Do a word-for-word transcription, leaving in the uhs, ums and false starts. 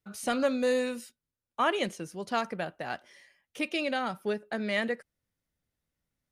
some of them move audiences. We'll talk about that. Kicking it off with Amanda